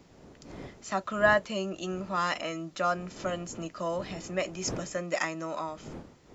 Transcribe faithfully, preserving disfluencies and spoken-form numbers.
Sakura Teng Ying Hua and John Fearns Nicoll has Met This Person that I know of